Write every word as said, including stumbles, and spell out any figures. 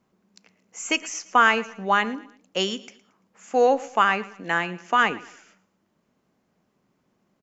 six five one eight four five nine five